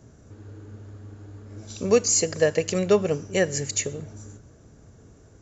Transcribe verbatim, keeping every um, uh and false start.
будь всегда таким добрым и отзывчивым